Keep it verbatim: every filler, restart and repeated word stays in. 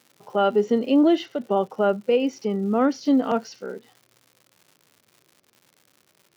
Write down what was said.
Club is an English football club based in Marston, Oxford.